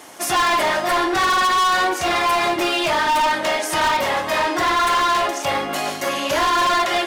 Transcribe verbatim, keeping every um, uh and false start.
Side of the mountain, the other side of the mountain, the other